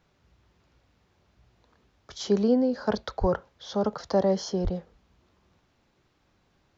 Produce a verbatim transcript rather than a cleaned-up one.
пчелиный хардкор сорок вторая серия